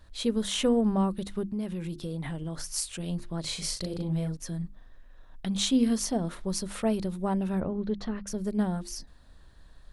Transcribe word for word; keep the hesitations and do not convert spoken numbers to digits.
She was sure Margaret would never regain her lost strength while she stayed in Milton, and she herself was afraid of one of her old attacks of the nerves.